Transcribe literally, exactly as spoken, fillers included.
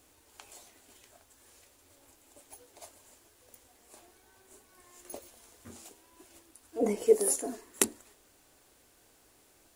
देखिए दोस्तों,